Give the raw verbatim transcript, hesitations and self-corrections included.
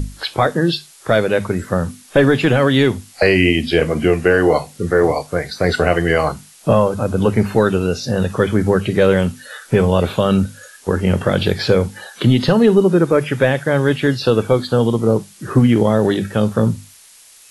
Partners, private equity firm. Hey, Richard, how are you? Hey, Jim, I'm doing very well. Doing very well. Thanks. Thanks for having me on. Oh, I've been looking forward to this. And, of course, we've worked together, and we have a lot of fun working on projects. So can you tell me a little bit about your background, Richard, so the folks know a little bit about who you are, where you've come from?